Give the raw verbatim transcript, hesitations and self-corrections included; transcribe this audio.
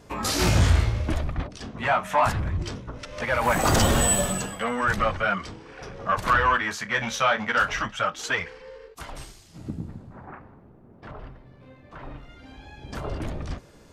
Yeah, I'm fine. They got away. Don't worry about them. Our priority is to get inside and get our troops out safe.